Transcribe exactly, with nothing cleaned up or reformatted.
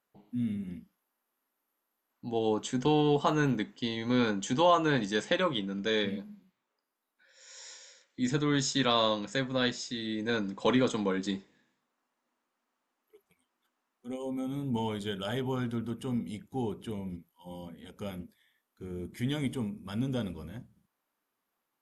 음, 뭐 주도하는 느낌은 주도하는 이제 세력이 있는데 음. 이세돌 씨랑 세븐아이 씨는 거리가 좀 멀지. 그러면은 뭐 이제 라이벌들도 좀 있고 좀, 어, 약간 그 균형이 좀 맞는다는 거네.